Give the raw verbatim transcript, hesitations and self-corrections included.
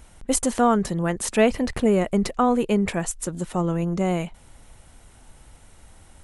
Mister Thornton went straight and clear into all the interests of the following day.